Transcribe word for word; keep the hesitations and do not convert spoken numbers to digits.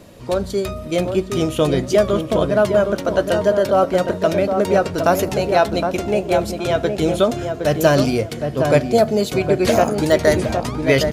कौन सी गेम की theme song है। जी हाँ दोस्तों, अगर आपको यहाँ पर पता चल जाता है तो आप यहाँ पर कमेंट में भी आप बता सकते हैं कि आपने कितने गेम्स की यहाँ पर थीम सॉन्ग पहचान लिए। तो करते हैं अपने इस वीडियो के साथ बिना टाइम वेस्ट